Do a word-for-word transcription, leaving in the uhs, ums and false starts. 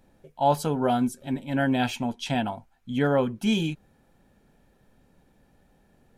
also runs an international channel, Euro D,